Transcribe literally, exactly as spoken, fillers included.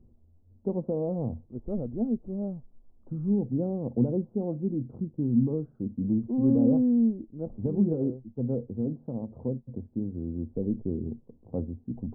Comment ça va? Mais ça va bien et toi? Toujours bien. On a réussi à enlever les trucs euh, moches qui nous oui, derrière. Merci. J'avoue, j'avais, j'avais, j'avais envie de faire un troll parce que je, je savais que, enfin, j'ai su qu'on